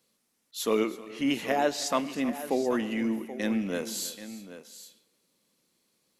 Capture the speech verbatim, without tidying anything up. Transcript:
So he has something for you in this.